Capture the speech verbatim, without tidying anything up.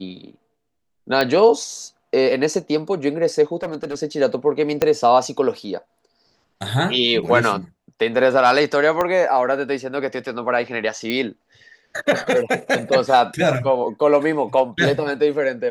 Y nada, yo s- eh, en ese tiempo yo ingresé justamente en ese Chirato porque me interesaba psicología. Ajá, Y bueno, buenísimo. te interesará la historia porque ahora te estoy diciendo que estoy estudiando para ingeniería civil. Pero, entonces, o sea, Claro, como- con lo mismo, completamente diferente.